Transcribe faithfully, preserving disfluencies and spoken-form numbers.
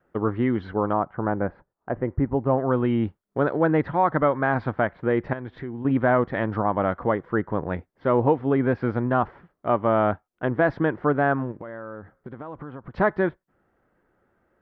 the reviews were not tremendous. I think people don't really... When when they talk about Mass Effect, they tend to leave out Andromeda quite frequently. So hopefully this is enough of a investment for them where the developers are protected.